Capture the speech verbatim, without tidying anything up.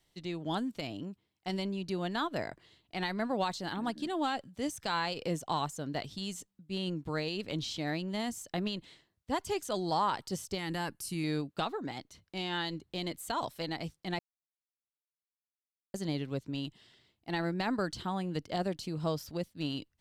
to do one thing and then you do another. And I remember watching that and I'm like, you know what? This guy is awesome that he's being brave and sharing this. I mean, that takes a lot to stand up to government and in itself. And I, and I resonated with me. And I remember telling the other two hosts with me,